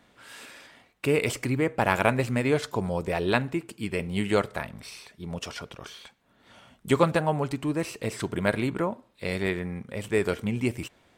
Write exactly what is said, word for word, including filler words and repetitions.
que escribe para grandes medios como The Atlantic y The New York Times y muchos otros. Yo contengo multitudes es su primer libro, es de dos mil dieciséis.